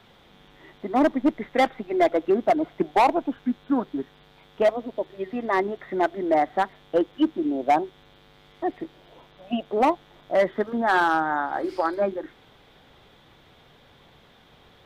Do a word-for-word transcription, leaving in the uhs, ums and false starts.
Την ώρα που είχε επιστρέψει η γυναίκα και ήταν στην πόρτα του σπιτιού της και έβαζε το κλειδί να ανοίξει να μπει μέσα, εκεί την είδαν, έτσι, δίπλα, σε μια υποανέγερση